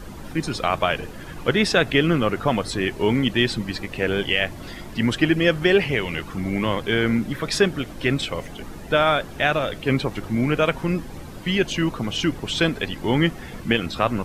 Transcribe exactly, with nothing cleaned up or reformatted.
fritidsarbejde. Og det er så gældende, når det kommer til unge i det, som vi skal kalde, ja, de måske lidt mere velhavende kommuner. Øhm, I for eksempel Gentofte, der er der, Gentofte Kommune, der er der kun fireogtyve komma syv procent af de unge mellem tretten